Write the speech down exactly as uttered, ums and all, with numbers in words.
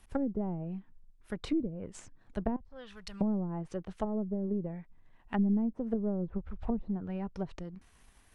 For a day, for two days, the bachelors were demoralized at the fall of their leader, and the Knights of the Rose were proportionately uplifted.